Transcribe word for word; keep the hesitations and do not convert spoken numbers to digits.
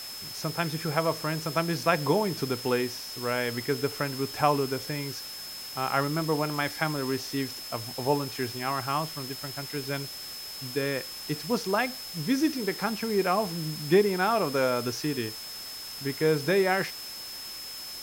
sometimes if you have a friend, sometimes it's like going to the place, right? Because the friend will tell you the things. Uh, I remember when my family received uh, volunteers in our house from different countries, and the it was like visiting the country without getting out of the, the city, because they are